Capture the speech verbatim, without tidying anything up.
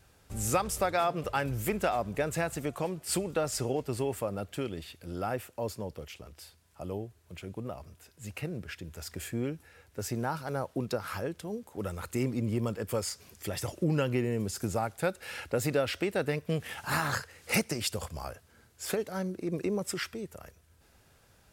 Samstagabend, ein Winterabend. Ganz herzlich willkommen zu Das Rote Sofa, natürlich live aus Norddeutschland. Hallo und schönen guten Abend. Sie kennen bestimmt das Gefühl, dass Sie nach einer Unterhaltung oder nachdem Ihnen jemand etwas vielleicht auch Unangenehmes gesagt hat, dass Sie da später denken, ach, hätte ich doch mal. Es fällt einem eben immer zu spät ein.